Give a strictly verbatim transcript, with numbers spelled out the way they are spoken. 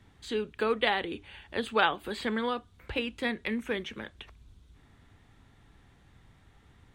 sued GoDaddy as well for similar patent infringement.